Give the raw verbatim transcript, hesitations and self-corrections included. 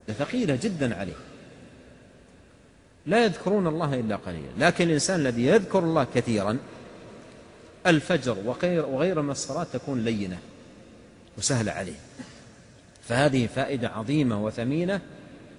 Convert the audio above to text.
ثقيلة جدا عليه، لا يذكرون الله إلا قليلا. لكن الإنسان الذي يذكر الله كثيرا الفجر وغير من الصلاة تكون لينة وسهلة عليه. فهذه فائدة عظيمة وثمينة